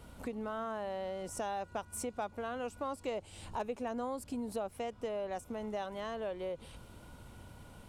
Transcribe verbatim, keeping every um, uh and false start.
Aucunement, euh, ça participe à plein. Là, je pense qu'avec l'annonce qu'il nous a faite euh, la semaine dernière, là, le